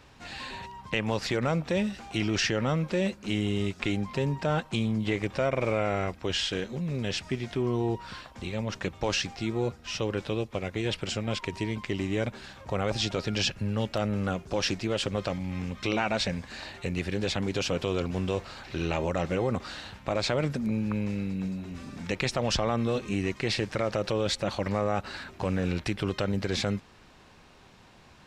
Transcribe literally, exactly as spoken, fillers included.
Emocionante, ilusionante y que intenta inyectar pues un espíritu, digamos que positivo, sobre todo para aquellas personas que tienen que lidiar con a veces situaciones no tan positivas o no tan claras en, en diferentes ámbitos, sobre todo del mundo laboral. Pero bueno, para saber mmm, de qué estamos hablando y de qué se trata toda esta jornada con el título tan interesante